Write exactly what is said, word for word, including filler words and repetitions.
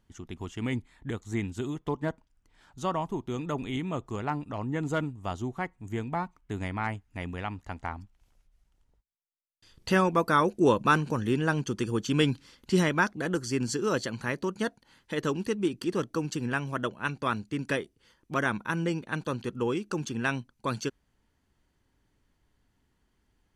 Chủ tịch Hồ Chí Minh được gìn giữ tốt nhất. Do đó, Thủ tướng đồng ý mở cửa lăng đón nhân dân và du khách viếng Bác từ ngày mai, ngày mười lăm tháng tám. Theo báo cáo của Ban Quản lý Lăng Chủ tịch Hồ Chí Minh, thi hài Bác đã được gìn giữ ở trạng thái tốt nhất, hệ thống thiết bị kỹ thuật công trình lăng hoạt động an toàn, tin cậy, bảo đảm an ninh, an toàn tuyệt đối công trình lăng, quảng trường.